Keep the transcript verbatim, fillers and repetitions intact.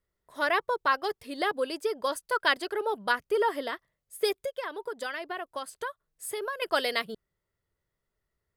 ଖରାପ ପାଗ ଥିଲା ବୋଲି ଯେ ଗସ୍ତ କାର୍ଯ୍ୟକ୍ରମ ବାତିଲ ହେଲା, ସେତିକି ଆମକୁ ଜଣାଇବାର କଷ୍ଟ ସେମାନେ କଲେ ନାହିଁ।